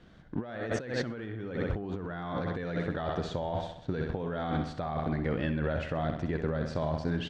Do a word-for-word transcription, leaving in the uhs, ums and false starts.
Right. It's like somebody who like pulls around, like they like forgot the sauce, so they pull around and stop and then go in the restaurant to get the right sauce. And it's